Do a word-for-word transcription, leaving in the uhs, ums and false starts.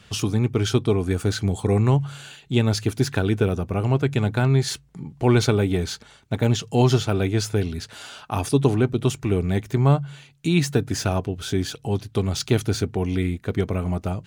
Σου δίνει περισσότερο διαθέσιμο χρόνο για να σκεφτείς καλύτερα τα πράγματα και να κάνεις πολλές αλλαγές. Να κάνεις όσες αλλαγές θέλεις. Αυτό το βλέπετε ως πλεονέκτημα ή είστε της άποψης ότι το να σκέφτεσαι πολύ κάποια πράγματα